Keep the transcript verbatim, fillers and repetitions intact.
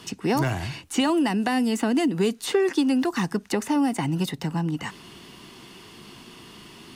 지고요. 네. 지역 난방에서는 외출 기능도 가급적 사용하지 않는 게 좋다고 합니다.